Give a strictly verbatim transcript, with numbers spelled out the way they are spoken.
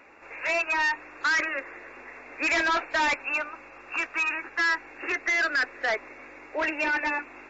Женя Марис, девяносто один четыреста четырнадцать. Ульяна